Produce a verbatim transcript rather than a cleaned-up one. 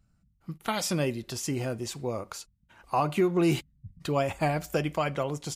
I'm fascinated to see how this works. Arguably, do I have thirty-five dollars to